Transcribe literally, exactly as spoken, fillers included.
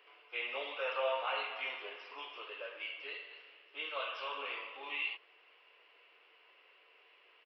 che non berrò mai più del frutto della vite fino al giorno in cui